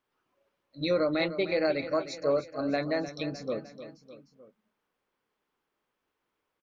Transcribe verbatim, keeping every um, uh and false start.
New Romantic Era record store on London's King's Road.